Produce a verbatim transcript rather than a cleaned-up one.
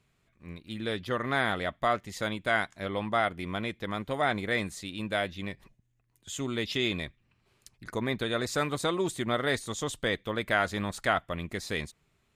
Il Giornale, appalti sanità eh, Lombardi, manette Mantovani, Renzi, indagine sulle cene. Il commento di Alessandro Sallusti, un arresto sospetto, le case non scappano. In che senso?